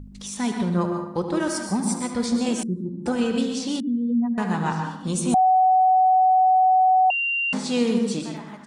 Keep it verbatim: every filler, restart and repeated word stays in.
キサイトのオトロスコンスタトシネースフット エービーシーディー 中川にせんはちじゅういち